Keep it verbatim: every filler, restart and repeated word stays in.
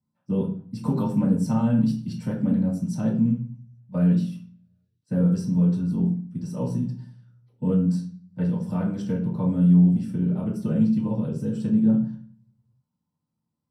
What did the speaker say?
So, ich gucke auf meine Zahlen, ich ich tracke meine ganzen Zeiten, weil ich selber wissen wollte, so wie das aussieht. Und weil ich auch Fragen gestellt bekomme: „Jo, wie viel arbeitest du eigentlich die Woche als Selbstständiger?“